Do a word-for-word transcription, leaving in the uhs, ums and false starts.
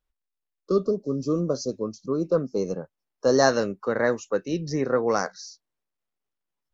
Tot el conjunt va ser construït en pedra, tallada en carreus petits i irregulars.